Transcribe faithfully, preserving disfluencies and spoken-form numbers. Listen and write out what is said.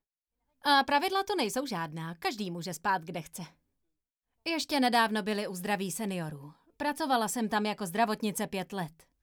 A pravidla to nejsou žádná, každý může spát, kde chce. Ještě nedávno byli u Zdraví seniorů. Pracovala jsem tam jako zdravotnice pět let.